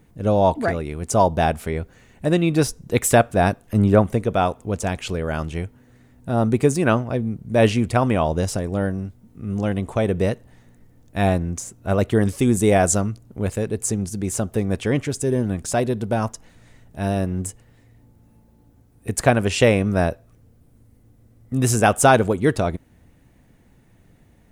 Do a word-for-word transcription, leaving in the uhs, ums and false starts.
It'll all kill right. you. It's all bad for you. And then you just accept that and you don't think about what's actually around you. Um, because, you know, I, as you tell me all this, I learn, I'm learning quite a bit. And I like your enthusiasm with it. It seems to be something that you're interested in and excited about. And it's kind of a shame that this is outside of what you're talking about.